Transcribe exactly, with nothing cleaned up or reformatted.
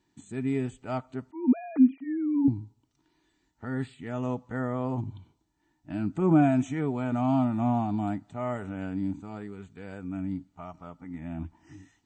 Insidious, Doctor Hirsch, Yellow Peril, and Fu Manchu went on and on like Tarzan. You thought he was dead, and then he'd pop up again.